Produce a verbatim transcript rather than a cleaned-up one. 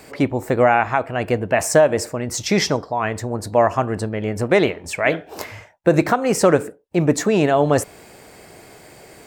people figure out how can I give the best service for an institutional client who wants to borrow hundreds of millions or billions, right? But the companies sort of in between are almost